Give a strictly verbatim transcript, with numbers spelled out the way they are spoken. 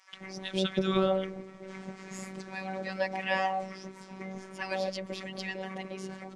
Jest nieprzewidywalny. To jest moja ulubiona gra. Całe życie poświęciłem na tenisa.